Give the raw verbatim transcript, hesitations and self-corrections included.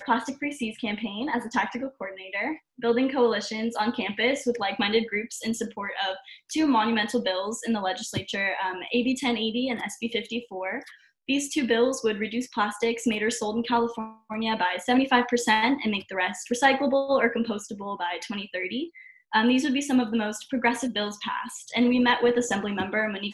Plastic Free Seas campaign as a tactical coordinator, building coalitions on campus with like-minded groups in support of two monumental bills in the legislature, um, A B ten eighty and S B fifty-four. These two bills would reduce plastics made or sold in California by seventy-five percent and make the rest recyclable or compostable by twenty thirty. Um, these would be some of the most progressive bills passed, and we met with Assemblymember Monique